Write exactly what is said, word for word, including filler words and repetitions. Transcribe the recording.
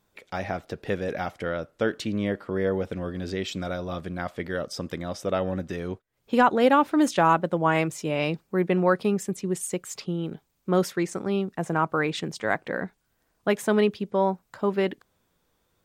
I have to pivot after a thirteen-year career with an organization that I love and now figure out something else that I want to do. He got laid off from his job at the Y M C A, where he'd been working since he was sixteen, most recently as an operations director. Like so many people, COVID